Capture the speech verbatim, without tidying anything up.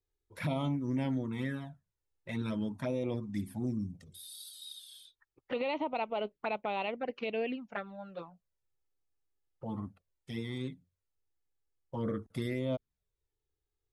Buscaban una moneda en la boca de los difuntos. Creo que era esa para, para, para pagar al barquero del inframundo. ¿Por qué? ¿Por qué?